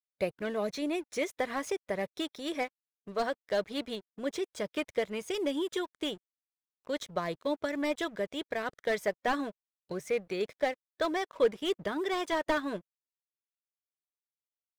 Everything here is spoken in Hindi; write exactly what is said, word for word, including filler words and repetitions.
टेक्नोलॉजी ने जिस तरह से तरक्की की है, वह कभी भी मुझे चकित करने से नहीं चूकती। कुछ बाइकों पर मैं जो गति प्राप्त कर सकता हूँ, उसे देखकर तो मैं खुद ही दंग रह जाता हूँ।